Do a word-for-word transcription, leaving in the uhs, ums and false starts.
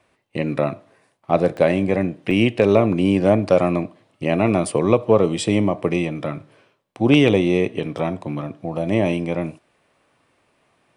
என்றான். அதற்கு ஐங்கரன், ட்ரீட் எல்லாம் நீ தான் தரணும், என நான் சொல்ல போகிற விஷயம் அப்படி என்றான். புரியலையே என்றான் குமரன். உடனே ஐங்கரன்,